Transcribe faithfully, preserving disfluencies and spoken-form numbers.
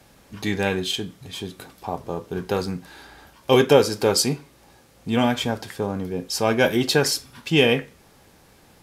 do that, it should it should pop up, but it doesn't. Oh, it does. It does. See, you don't actually have to fill any of it. So I got H S P A,